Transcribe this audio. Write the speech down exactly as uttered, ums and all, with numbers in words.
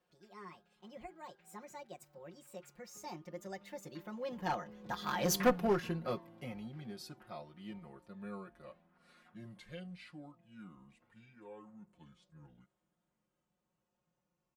P E I. And you heard right, Summerside gets forty-six percent of its electricity from wind power, the highest proportion of any municipality in North America. In ten short years, P E I replaced nearly